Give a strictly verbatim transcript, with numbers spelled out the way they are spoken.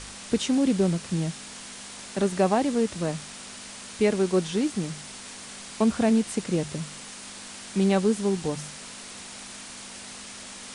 Почему ребенок не разговаривает в первый год жизни? Он хранит секреты. Меня вызвал босс.